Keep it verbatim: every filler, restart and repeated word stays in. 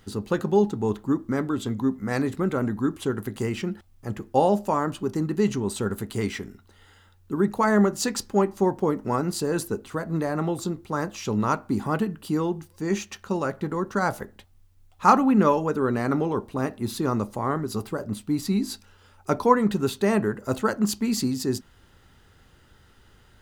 is applicable to both group members and group management under group certification and to all farms with individual certification. The requirement six point four point one says that threatened animals and plants shall not be hunted, killed, fished, collected, or trafficked. How do we know whether an animal or plant you see on the farm is a threatened species? According to the standard, a threatened species is